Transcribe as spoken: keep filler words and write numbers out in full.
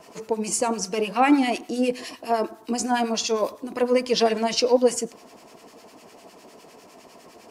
по місцям зберігання. І ми знаємо, що, на превеликий жаль, в нашій області